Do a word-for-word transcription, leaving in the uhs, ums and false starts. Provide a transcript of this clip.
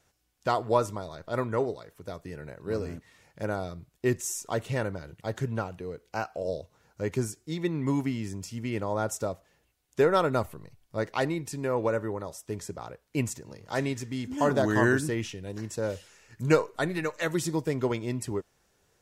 that was my life. I don't know a life without the internet, really. Mm-hmm. And um, it's, I can't imagine. I could not do it at all. Like, because even movies and T V and all that stuff, they're not enough for me. Like, I need to know what everyone else thinks about it instantly. I need to be part of that weird? conversation. I need to know, I need to know every single thing going into it.